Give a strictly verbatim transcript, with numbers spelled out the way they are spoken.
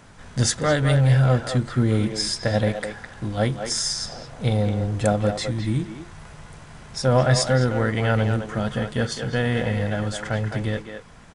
Describing how to create static lights in Java two D. So I started working on a new project yesterday, and I was trying to get